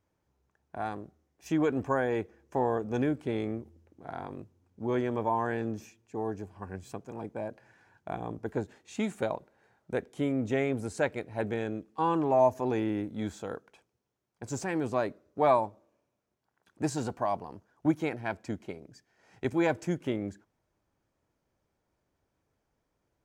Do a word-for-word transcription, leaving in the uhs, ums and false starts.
Um, she wouldn't pray for the new king, um, William of Orange, George of Orange, something like that, um, because she felt that King James the Second had been unlawfully usurped. And so Samuel's like, well, this is a problem. We can't have two kings. If we have two kings,